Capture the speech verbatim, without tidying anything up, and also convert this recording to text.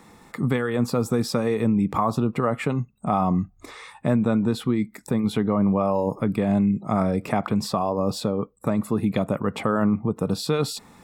variance, as they say, in the positive direction. Um, and then this week, things are going well again. I uh, captained Salah, so thankfully he got that return with that assist.